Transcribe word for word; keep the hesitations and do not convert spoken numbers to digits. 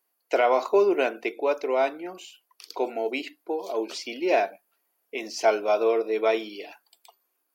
Trabajó durante cuatro años como obispo auxiliar en Salvador de Bahía.